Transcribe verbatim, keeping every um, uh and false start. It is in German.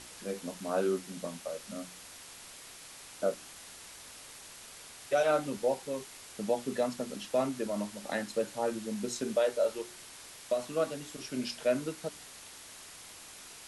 Vielleicht nochmal irgendwann bald, ne? Ja. ja, ja, eine Woche. Eine Woche ganz, ganz entspannt. Wir waren noch, noch ein, zwei Tage so ein bisschen weiter. Also Barcelona hat ja nicht so schöne Strände.